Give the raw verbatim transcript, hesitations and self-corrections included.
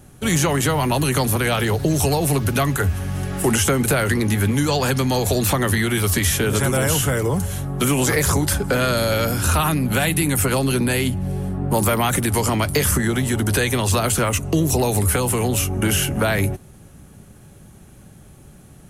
jullie sowieso aan de andere kant van de radio ongelooflijk bedanken voor de steunbetuigingen die we nu al hebben mogen ontvangen van jullie. Dat is, uh, dat zijn er heel veel, hoor. Dat doet ons echt goed. Uh, gaan wij dingen veranderen? Nee. Want wij maken dit programma echt voor jullie. Jullie betekenen als luisteraars ongelooflijk veel voor ons. Dus wij